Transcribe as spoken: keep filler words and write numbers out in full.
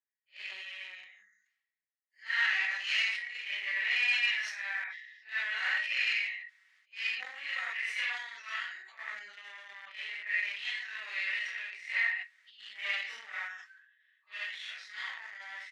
Eh, nada, la cantidad de gente que te ve, o sea, la verdad que el público aprecia un montón cuando el emprendimiento o el evento, lo que sea, interactúa con ellos, ¿no? Como